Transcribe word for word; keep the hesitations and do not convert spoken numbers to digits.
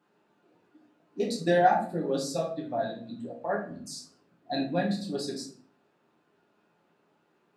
It thereafter was subdivided into apartments and went through a successive